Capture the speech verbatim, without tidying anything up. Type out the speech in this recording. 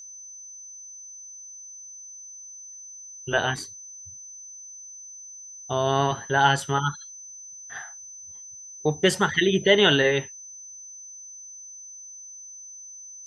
لا أس... اه لا اسمع. وبتسمع خليجي تاني ولا ايه؟